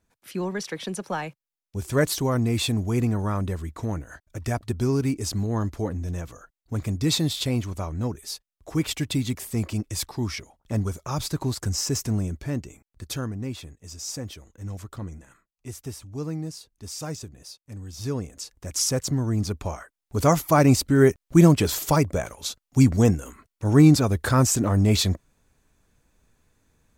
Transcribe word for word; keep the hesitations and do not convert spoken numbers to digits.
Fuel restrictions apply. With threats to our nation waiting around every corner, adaptability is more important than ever. When conditions change without notice, quick strategic thinking is crucial. And with obstacles consistently impending, determination is essential in overcoming them. It's this willingness, decisiveness, and resilience that sets Marines apart. With our fighting spirit, we don't just fight battles, we win them. Marines are the constant our nation